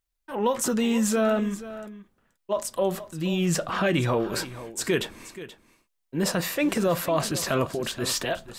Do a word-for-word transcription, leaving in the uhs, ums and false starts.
Lots of these, um, lots of these hidey holes. It's good. It's good. And this, I think, is our fastest teleport to this step.